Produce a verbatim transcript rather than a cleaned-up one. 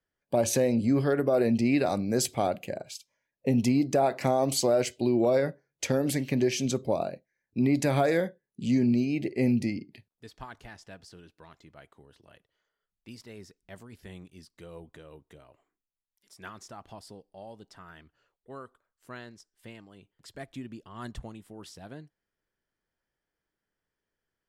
by saying you heard about Indeed on this podcast. Indeed.com slash Blue Wire. Terms and conditions apply. Need to hire? You need Indeed. This podcast episode is brought to you by Coors Light. These days, everything is go, go, go. It's nonstop hustle all the time. Work, friends, family. Expect you to be on twenty-four seven?